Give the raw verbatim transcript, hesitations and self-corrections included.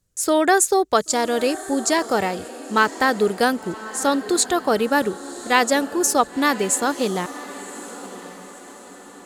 ଷୋଡ଼ଶୋପଚାରରେ ପୂଜା କରାଇ ମାତା ଦୁର୍ଗାଙ୍କୁ ସନ୍ତୁଷ୍ଟ କରିବାରୁ ରାଜାଙ୍କୁ ସ୍ୱପ୍ନାଦେଶ ହେଲା ।